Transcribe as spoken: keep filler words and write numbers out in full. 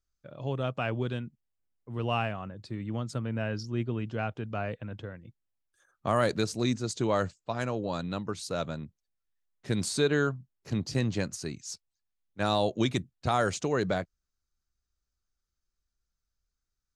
hold up, I wouldn't rely on it too. You want something that is legally drafted by an attorney. All right. This leads us to our final one, number seven. Consider contingencies. Now, we could tie our story back